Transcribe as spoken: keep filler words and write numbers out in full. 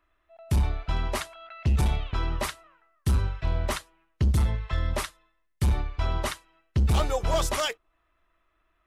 I'm the worst like